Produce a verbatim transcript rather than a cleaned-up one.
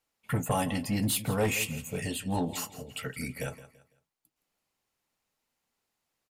provided the inspiration for his Wolf alter ego.